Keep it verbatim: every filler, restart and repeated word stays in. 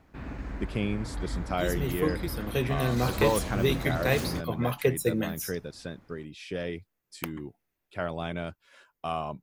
the Canes this entire year. Focus on regional markets, well kind of vehicle types, or market segments. Trade that sent Brady Shea to Carolina. Um,